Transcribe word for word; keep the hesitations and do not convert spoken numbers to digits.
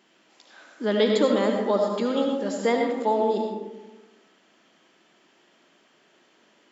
The little man was doing the same for me.